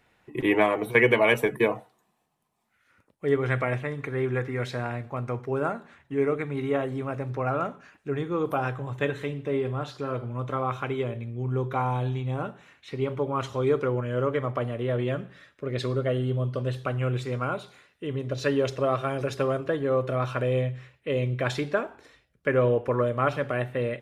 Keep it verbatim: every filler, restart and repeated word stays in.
Y nada, no sé qué te parece, tío. Oye, pues me parece increíble, tío. O sea, en cuanto pueda, yo creo que me iría allí una temporada. Lo único que para conocer gente y demás, claro, como no trabajaría en ningún local ni nada, sería un poco más jodido, pero bueno, yo creo que me apañaría bien, porque seguro que hay un montón de españoles y demás. Y mientras ellos trabajan en el restaurante, yo trabajaré en casita. Pero por lo demás me parece